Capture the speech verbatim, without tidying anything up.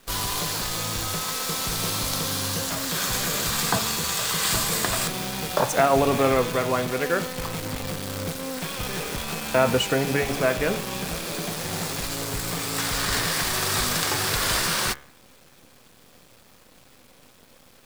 Let's add a little bit of red wine vinegar. Add the string beans back in.